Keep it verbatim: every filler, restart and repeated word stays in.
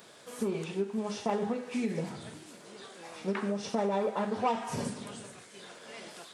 Je veux que mon cheval recule. Je veux que mon cheval aille à droite.